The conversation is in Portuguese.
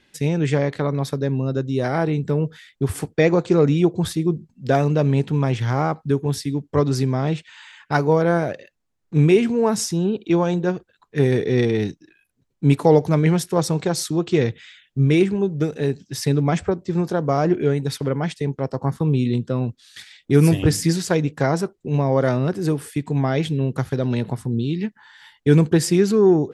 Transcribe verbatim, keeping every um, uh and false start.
sendo, já é aquela nossa demanda diária, então eu fo- pego aquilo ali, eu consigo dar andamento mais rápido, eu consigo produzir mais. Agora, mesmo assim, eu ainda é, é, me coloco na mesma situação que a sua, que é, mesmo dan- é, sendo mais produtivo no trabalho, eu ainda sobra mais tempo para estar com a família. Então, eu não Sim. preciso sair de casa uma hora antes, eu fico mais no café da manhã com a família. Eu não preciso